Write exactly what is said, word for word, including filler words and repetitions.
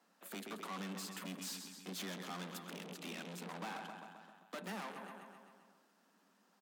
Facebook comments, tweets, Instagram comments, D Ms, and all that. But now,